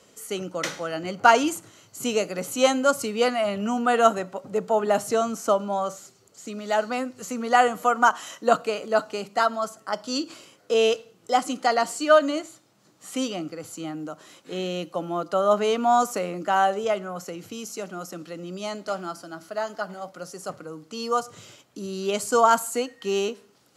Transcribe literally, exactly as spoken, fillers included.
se incorporan. El país sigue creciendo, si bien en números de, de población somos similarmente, similar en forma los que, los que estamos aquí, eh, las instalaciones siguen creciendo. Eh, como todos vemos, en cada día hay nuevos edificios, nuevos emprendimientos, nuevas zonas francas, nuevos procesos productivos, y eso hace que